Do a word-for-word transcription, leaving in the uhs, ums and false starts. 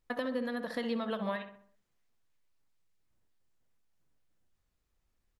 اعتمد ان انا ادخل لي مبلغ معين.